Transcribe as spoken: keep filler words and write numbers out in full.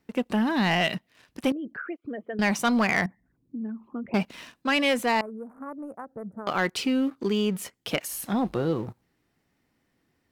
Look at that. But they need Christmas in there somewhere. No. Okay. Mine is uh, you had me up until our two leads kiss. Oh, boo.